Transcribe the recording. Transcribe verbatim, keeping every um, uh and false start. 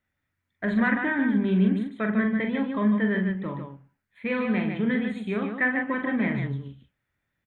Es marquen uns mínims per mantenir el compte d'editor: fer almenys una edició cada quatre mesos.